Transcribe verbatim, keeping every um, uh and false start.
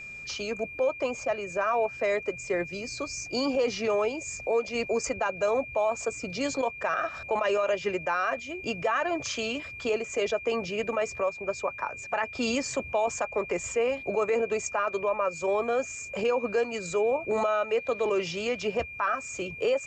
potencializar a oferta de serviços em regiões onde o cidadão possa se deslocar com maior agilidade e garantir que ele seja atendido mais próximo da sua casa. Para que isso possa acontecer, o governo do estado do Amazonas reorganizou uma metodologia de repasse